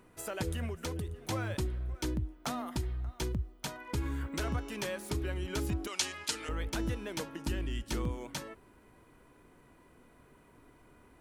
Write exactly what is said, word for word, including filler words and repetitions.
Salaki Muduki, ouais. Ah. Merabaki ne supiang ilo si Tony Tunore. Ajen nengo bijeni jo.